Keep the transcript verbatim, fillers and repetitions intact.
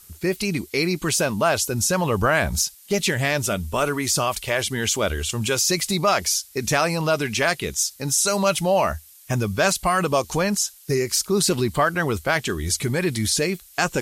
fifty to eighty percent less than similar brands. Get your hands on buttery soft cashmere sweaters from just sixty bucks, Italian leather jackets, and so much more. And the best part about Quince, they exclusively partner with factories committed to safe, ethical,